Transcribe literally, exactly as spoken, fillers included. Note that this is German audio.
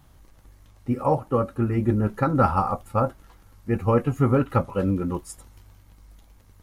Die auch dort gelegene Kandahar-Abfahrt wird heute für Weltcuprennen genutzt.